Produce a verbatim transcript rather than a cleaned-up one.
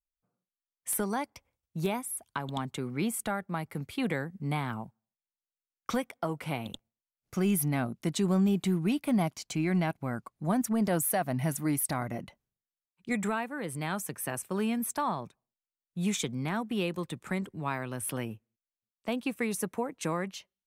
Select Yes, I want to restart my computer now. Click OK. Please note that you will need to reconnect to your network once Windows seven has restarted. Your driver is now successfully installed. You should now be able to print wirelessly. Thank you for your support, George.